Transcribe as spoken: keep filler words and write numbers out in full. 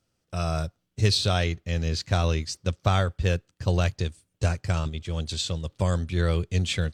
uh, his site and his colleagues, the fire pit collective dot com. He joins us on the Farm Bureau Insurance